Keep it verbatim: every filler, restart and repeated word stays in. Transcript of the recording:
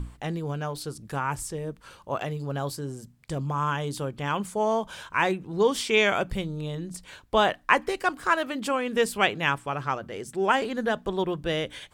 anyone else's gossip or anyone else's demise or downfall. I will share opinions, but I think I'm kind of enjoying this right now for the holidays. Lighten it up a little bit